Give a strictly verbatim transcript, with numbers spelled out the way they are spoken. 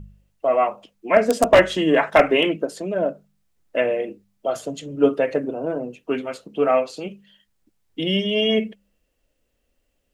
falar mais dessa parte acadêmica, assim, né? É, bastante biblioteca grande, coisa mais cultural, assim. E